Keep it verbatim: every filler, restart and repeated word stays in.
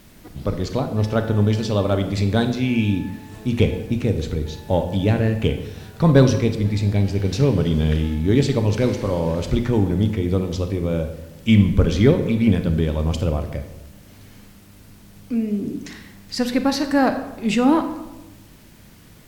Perquè, esclar, no es tracta només de celebrar vint-i-cinc anys i... i què? I què després? O i ara què? Com veus aquests vint-i-cinc anys de cançó, Marina? I jo ja sé com els veus, però explica una mica i dona'ns la teva impressió i vine també a la nostra barca. Mm, saps què passa? Que jo